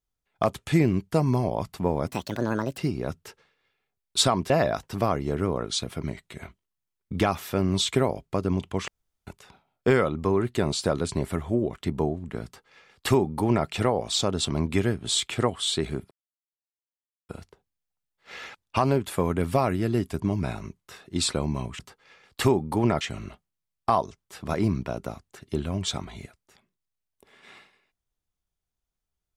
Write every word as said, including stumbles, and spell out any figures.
Att pynta mat var ett tecken på normalitet, samt ät varje rörelse för mycket. Gaffeln skrapade mot porslinet. Ölburken ställdes ner för hårt i bordet. Tuggorna krasade som en gruskross i huvudet. Han utförde varje litet moment i slow motion. Tuggorna, allt var inbäddat i långsamhet.